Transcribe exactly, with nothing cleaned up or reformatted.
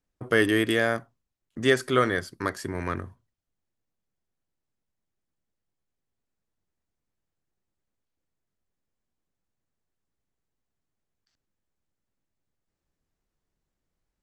Pues yo diría diez clones máximo, mano.